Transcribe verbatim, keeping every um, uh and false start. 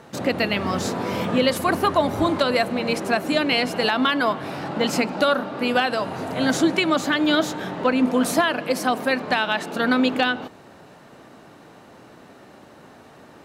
que tenemos. Y el esfuerzo conjunto de administraciones de la mano del sector privado en los últimos años por impulsar esa oferta gastronómica